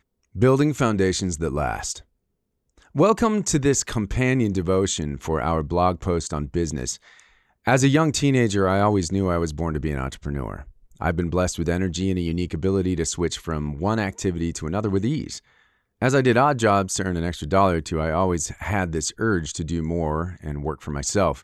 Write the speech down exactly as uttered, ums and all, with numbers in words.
Building Foundations That Last. Welcome to this companion devotion for our blog post on business. As a young teenager, I always knew I was born to be an entrepreneur. I've been blessed with energy and a unique ability to switch from one activity to another with ease. As I did odd jobs to earn an extra dollar or two, I always had this urge to do more and work for myself.